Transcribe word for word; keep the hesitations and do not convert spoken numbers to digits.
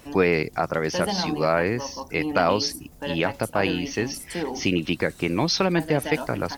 puede atravesar ciudades, estados y hasta países, significa que no solamente afecta a las